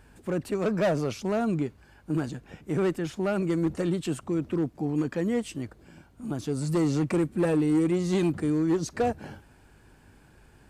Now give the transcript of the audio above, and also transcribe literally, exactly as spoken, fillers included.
В противогаза шланги, значит, и в эти шланги металлическую трубку в наконечник, значит, здесь закрепляли ее резинкой у виска.